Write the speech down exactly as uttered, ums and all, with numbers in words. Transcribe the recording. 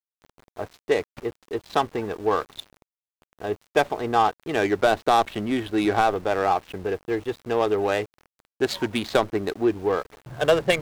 a stick. It's it's something that works. Uh, it's definitely not, you know, your best option. Usually you have a better option, but if there's just no other way, this would be something that would work. Another thing